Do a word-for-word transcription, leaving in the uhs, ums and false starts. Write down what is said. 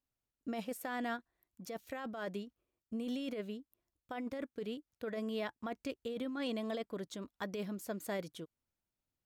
മെഹ്സാന, ജഫ്രാബാദി, നിലി രവി, പണ്ഢർപുരി തുടങ്ങിയ മറ്റ് എരുമ ഇനങ്ങളെക്കുറിച്ചും അദ്ദേഹം സംസാരിച്ചു.